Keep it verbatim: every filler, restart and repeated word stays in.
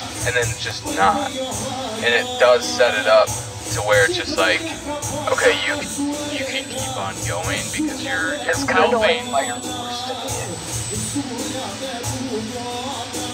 and then just not. And it does set it up to where it's just like, okay, you you can keep on going because you're it's kind of like my